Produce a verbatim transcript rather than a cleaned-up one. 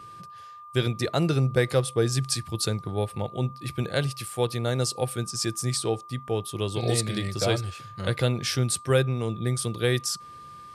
während die anderen Backups bei siebzig Prozent geworfen haben. Und ich bin ehrlich, die forty-niners Offense ist jetzt nicht so auf Deep Balls oder so nee, ausgelegt. Nee, nee, das heißt, ja. er kann schön spreaden und links und rechts